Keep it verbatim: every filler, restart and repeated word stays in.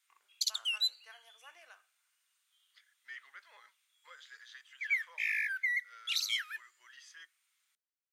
Enfin, dans les dernières années, là. Mais complètement, moi, je l'ai étudié fort euh, au, au lycée.